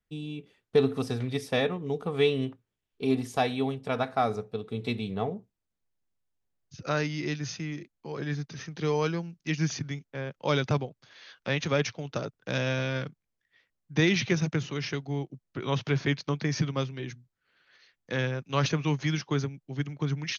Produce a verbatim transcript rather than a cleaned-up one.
E, pelo que vocês me disseram, nunca vem ele sair ou entrar da casa, pelo que eu entendi, não? Aí eles se, eles se entreolham e eles decidem, é, olha, tá bom, a gente vai te contar. É, desde que essa pessoa chegou, o nosso prefeito não tem sido mais o mesmo. É, nós temos ouvido coisas, ouvido coisas muito